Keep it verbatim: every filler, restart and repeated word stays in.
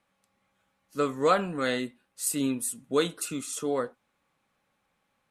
The runway seems way too short.